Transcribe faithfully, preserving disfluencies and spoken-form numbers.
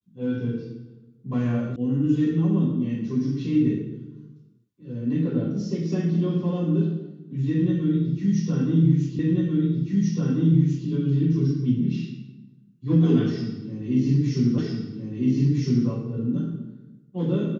Evet, evet. Bayağı onun üzerine ama yani çocuk şeydi. E, ne kadardı? seksen kilo falandır. Üzerine böyle iki üç tane yüz üzerine böyle iki üç tane yüz kilo üzeri çocuk binmiş. Yok Aha. olmuş çocuk yani ezilmiş çocuk çocuk yani ezilmiş çocuk altlarında. O da